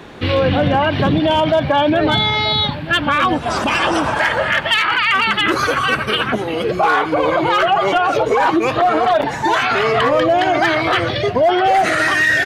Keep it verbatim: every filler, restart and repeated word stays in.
यार टर्मिनल का टाइम है बाऊ बाऊ बोले बोले